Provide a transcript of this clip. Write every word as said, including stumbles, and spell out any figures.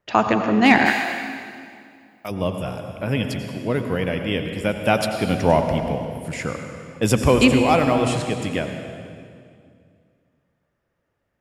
talking from there. I love that. I think it's a, what a great idea, because that, that's going to draw people for sure. As opposed if, to, I don't know, let's just get together.